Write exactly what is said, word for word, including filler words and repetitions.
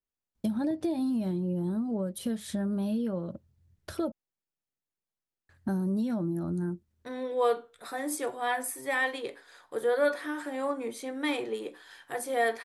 喜欢的电影演员，我确实没有。嗯，你有没有呢？嗯，我很喜欢斯嘉丽，我觉得她很有女性魅力，而且